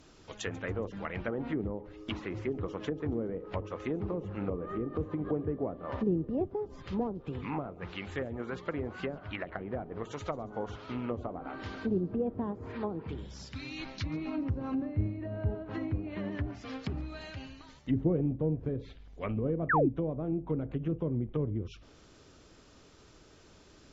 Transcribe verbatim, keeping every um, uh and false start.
ochenta y dos, cuarenta, veintiuno y seiscientos ochenta y nueve, ochocientos, novecientos cincuenta y cuatro. Limpiezas Monty. Más de quince años de experiencia y la calidad de nuestros trabajos nos avalan. Limpiezas Monty. Y fue entonces cuando Eva tentó a Adán con aquellos dormitorios.